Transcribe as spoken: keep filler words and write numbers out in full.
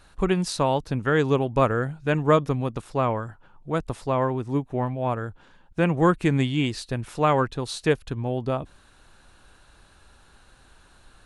Put in salt and very little butter, then rub them with the flour. Wet the flour with lukewarm water. Then work in the yeast and flour till stiff to mold up.